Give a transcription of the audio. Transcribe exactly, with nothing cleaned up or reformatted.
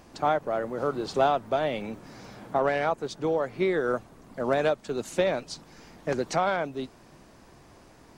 Typewriter, and we heard this loud bang. I ran out this door here and ran up to the fence. At the time, the